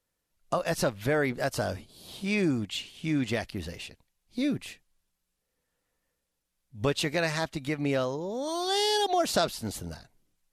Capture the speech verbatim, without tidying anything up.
Oh, that's a very, that's a huge, huge accusation. Huge. But you're going to have to give me a little more substance than that.